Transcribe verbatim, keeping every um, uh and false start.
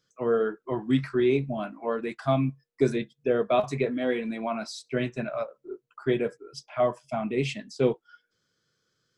or or recreate one, or they come because they they're about to get married and they want to strengthen a create a powerful foundation. So